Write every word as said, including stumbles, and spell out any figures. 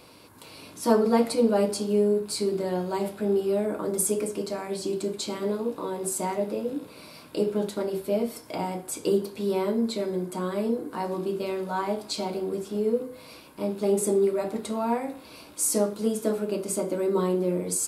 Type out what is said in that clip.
So I would like to invite you to the live premiere on the Sickest Guitars YouTube channel on Saturday, April twenty-fifth at eight p m German time. I will be there live chatting with you and playing some new repertoire. So please don't forget to set the reminders.